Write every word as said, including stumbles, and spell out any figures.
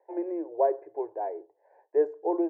How many white people died? There's always